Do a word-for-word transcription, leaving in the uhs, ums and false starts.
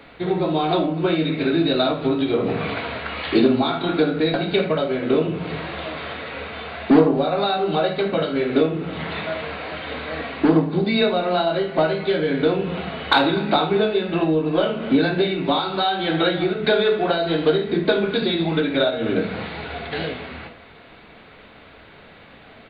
அறிமுகமான உண்மை இருக்கிறது. இது எல்லாரும் புரிஞ்சுக்கிறோம். இது மாற்று கருத்தை அளிக்கப்பட வேண்டும். ஒரு வரலாறு மறைக்கப்பட வேண்டும். ஒரு புதிய வரலாறை படைக்க வேண்டும். அதில் தமிழன் என்ற ஒருவன் இலங்கையில் வாழ்ந்தான் என்ற இருக்கவே கூடாது என்பதை திட்டமிட்டு செய்து கொண்டிருக்கிறார்கள்.